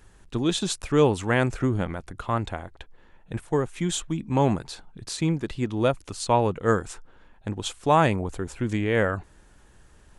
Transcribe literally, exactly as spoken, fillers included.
Delicious thrills ran through him at the contact, and for a few sweet moments it seemed that he had left the solid earth and was flying with her through the air.